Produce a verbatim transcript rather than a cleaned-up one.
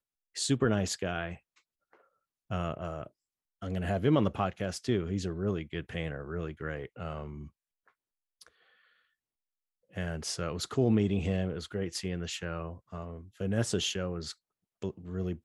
super nice guy. Uh, uh, I'm going to have him on the podcast too. He's a really good painter, really great. Um, and so it was cool meeting him. It was great seeing the show. Um, Vanessa's show is really